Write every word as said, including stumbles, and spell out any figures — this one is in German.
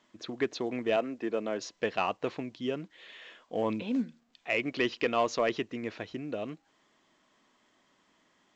zugezogen werden, die dann als Berater fungieren und Eben. eigentlich genau solche Dinge verhindern.